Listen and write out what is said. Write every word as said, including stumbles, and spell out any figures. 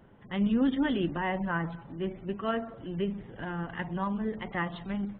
And usually by and large, this because this uh, abnormal attachment